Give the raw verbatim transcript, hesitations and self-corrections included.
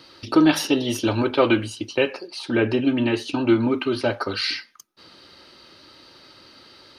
Ils commercialisent leurs moteurs de bicyclette sous la dénomination de Moto Zakosz.